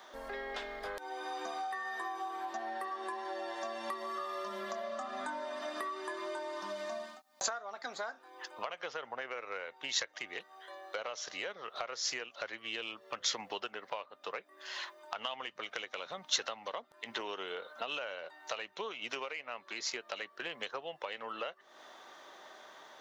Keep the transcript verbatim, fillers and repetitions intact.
Sir வணக்கம் sir. வணக்கம் sir. முனைவர் பி சக்திவேல், பேராசிரியர், அரசியல் அறிவியல் மற்றும் பொது நிர்வாகத்துறை, அண்ணாமலை பல்கலைக்கழகம், சிதம்பரம். இன்று ஒரு நல்ல தலைப்பு. இதுவரை நாம் பேசிய தலைப்பிலே மிகவும் பயனுள்ள